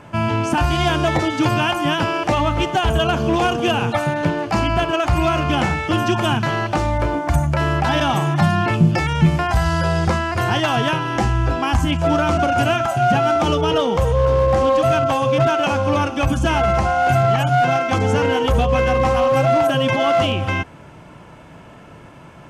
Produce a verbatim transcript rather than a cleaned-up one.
Saat ini Anda menunjukkannya bahwa kita adalah keluarga. Kita adalah keluarga. Tunjukkan. Ayo. Ayo yang masih kurang bergerak jangan malu-malu. Tunjukkan bahwa kita adalah keluarga besar. Ya, keluarga besar dari Bapak Darman almarhum dan Ibu Oti.